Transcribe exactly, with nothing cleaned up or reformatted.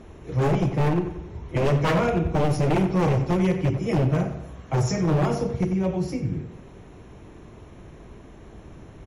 radican en acabar el conocimiento de la historia que tienda a ser lo más objetiva posible.